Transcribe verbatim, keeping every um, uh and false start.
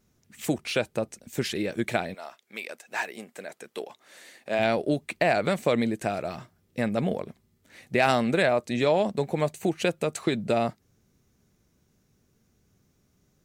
fortsätta att förse Ukraina med det här internetet då. Eh, och även för militära ändamål. Det andra är att ja, de kommer att fortsätta att skydda